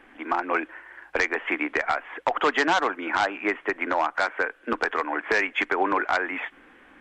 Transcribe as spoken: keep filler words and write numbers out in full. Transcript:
limanul regăsirii de azi. Octogenarul Mihai este din nou acasă, nu pe tronul țării, ci pe unul al